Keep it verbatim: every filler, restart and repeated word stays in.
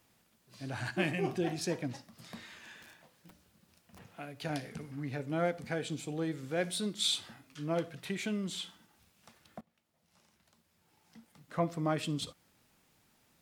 in, in thirty seconds. Okay, we have no applications for leave of absence, no petitions, confirmations